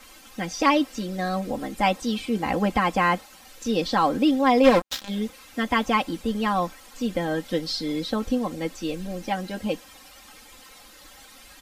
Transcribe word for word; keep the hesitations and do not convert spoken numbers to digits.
那下一集呢，我们再继续来为大家介绍另外六支，那大家一定要记得准时收听我们的节目，这样就可以